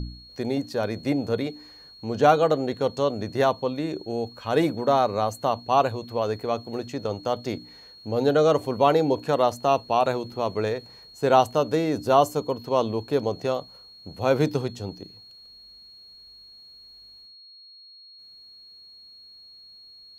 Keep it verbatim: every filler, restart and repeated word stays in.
तीन चार दिन धरी मुजागड़ निकट निधियापल्ली और खारीगुड़ा रास्ता पार होउथुवा देखा मिली। दंताटी भंजनगर फुलबाणी मुख्य रास्ता पार होउथुवा बेले से रास्ता दे जास करुवा लोके मध्य भयभीत होइछन्ति।